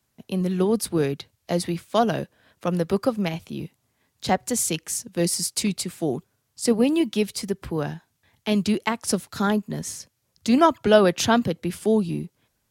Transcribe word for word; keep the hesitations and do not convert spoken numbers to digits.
in the Lord's Word as we follow from the book of Matthew, chapter six, verses two to four. So when you give to the poor and do acts of kindness, do not blow a trumpet before you,